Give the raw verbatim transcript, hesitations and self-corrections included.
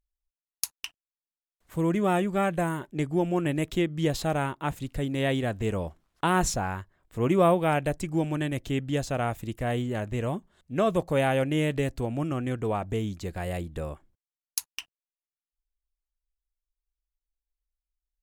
Bũrũri wa Uganda nĩguo mũnene kĩbiacara Afrika-inĩ ya irathĩro. Aca, bũrũri wa Uganda tiguo mũnene kĩbiacara Afrika ya irathĩro, no thoko yayo nĩ yendetwo mũno nĩ ũndũ wa bei njega ya indo.